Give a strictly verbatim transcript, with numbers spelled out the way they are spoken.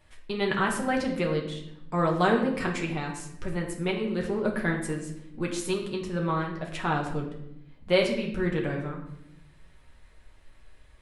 In an isolated village or a lonely country house presents many little occurrences which sink into the mind of childhood, there to be brooded over.